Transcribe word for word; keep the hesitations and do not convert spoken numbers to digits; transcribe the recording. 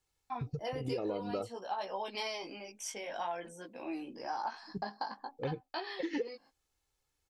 Evet, Bir yakalamaya alanda. çalış. Ay, o ne, ne şey arıza bir oyundu ya.